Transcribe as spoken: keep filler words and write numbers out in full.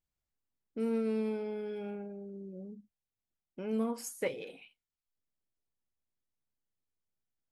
Mm, no sé.